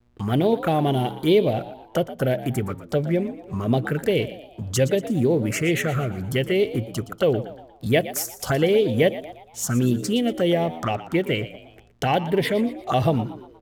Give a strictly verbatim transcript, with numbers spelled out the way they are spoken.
मनोकामना एव तत्र इति वक्तव्यं मम कृते जगति यो विशेषः विद्यते इत्युक्तौ यत् स्थले यत् समीचीनतया प्राप्यते तादृशम् अहं